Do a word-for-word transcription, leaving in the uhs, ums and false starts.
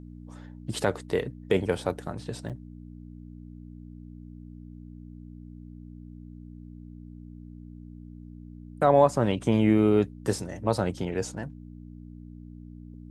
行きたくて勉強したって感じですね。あ、もうまさに金融ですね。まさに金融ですね。